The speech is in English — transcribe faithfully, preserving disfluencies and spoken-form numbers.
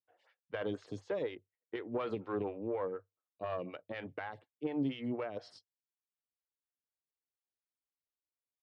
That is to say, it was a brutal war. Um, and back in the U S,